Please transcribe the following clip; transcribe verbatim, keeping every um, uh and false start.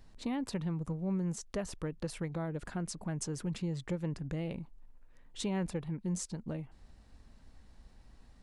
She answered him with a woman's desperate disregard of consequences when she is driven to bay. She answered him instantly.